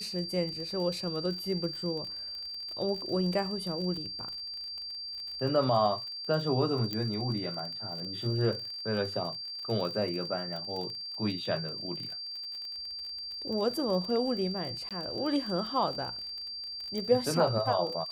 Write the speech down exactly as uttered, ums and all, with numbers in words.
时简直是我什么都记不住，我我应该会选物理吧。真的吗？但是我怎么觉得你物理也蛮差的？你是不是为了想跟我在一个班，然后故意选的物理啊？我怎么会物理蛮差的？物理很好的，你不要真的很好吗？